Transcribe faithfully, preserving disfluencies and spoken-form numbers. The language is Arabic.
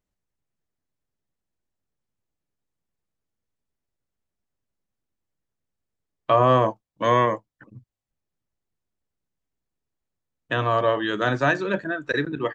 اه اه. يا نهار ابيض، انا عايز اقول لك ان انا تقريبا الوحيد